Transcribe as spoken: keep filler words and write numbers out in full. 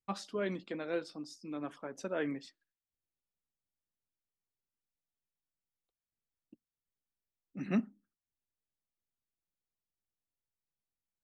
Machst du eigentlich generell sonst in deiner Freizeit eigentlich? Mhm.